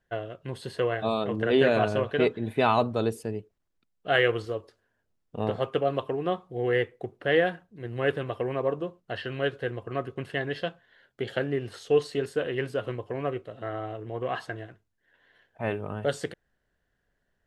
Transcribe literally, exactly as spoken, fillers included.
آه، نص سوا يعني اه، او اللي تلات هي ارباع سوا في... كده. اللي فيها عضة لسه دي. ايوه بالظبط. اه. تحط بقى المكرونه وكوبايه من ميه المكرونه برضو، عشان ميه المكرونه بيكون فيها نشا، بيخلي الصوص يلزق يلزق في المكرونه، بيبقى آه، الموضوع احسن يعني. حلو، ماشي. بس